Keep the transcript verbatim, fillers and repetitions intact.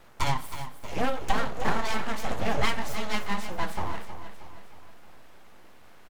If you don't, don't ever, don't ever sing that person before.